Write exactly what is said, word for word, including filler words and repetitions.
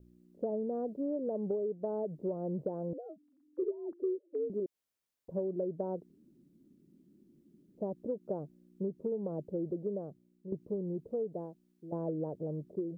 ꯆꯥꯏꯅꯥꯒꯤ ꯂꯝꯕꯣꯏꯕ ꯖꯨꯋꯥꯟꯖꯥꯡꯅ ꯊꯧ ꯂꯩꯕꯥꯛ ꯆꯥꯇ꯭ꯔꯨꯛꯀ ꯅꯤꯐꯨ ꯃꯥꯊꯣꯏꯗꯒꯤꯅ ꯅꯤꯐꯨ ꯅꯤꯊꯣꯏꯗ ꯂꯥꯜ ꯂꯥꯛꯂꯝꯈꯤ꯫